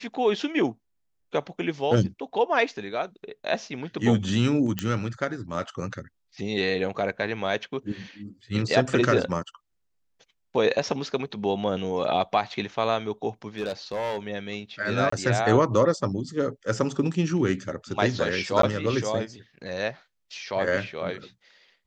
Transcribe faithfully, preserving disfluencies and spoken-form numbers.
ficou e sumiu. Daqui a pouco ele volta e tocou mais, tá ligado? É assim, muito E o bom. Dinho, o Dinho é muito carismático, né, cara? Sim, ele é um cara carismático. O Dinho E sempre foi apresenta. carismático. Pô, essa música é muito boa, mano. A parte que ele fala, "Ah, meu corpo vira sol, minha mente É, não, vira essa- eu areia, adoro essa música. Essa música eu nunca enjoei, cara, pra você ter mas só ideia. Isso é da minha chove e adolescência. chove. É, chove, e É, chove.